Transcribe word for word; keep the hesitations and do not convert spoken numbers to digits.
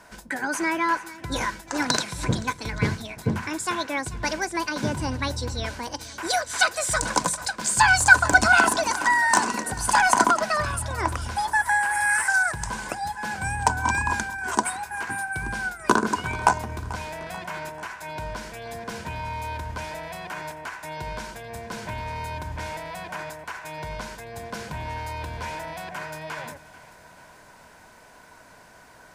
Girls' night out? Yeah, we don't need your freaking nothing around here. I'm sorry, girls, but it was my idea to invite you here, but you set this up! Start stuff up without asking us! Ah! Start stuff up without asking us! Leave us